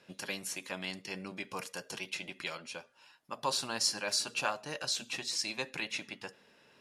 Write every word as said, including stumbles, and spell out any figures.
intrinsecamente nubi portatrici di pioggia, ma possono essere associate a successive precipitazioni.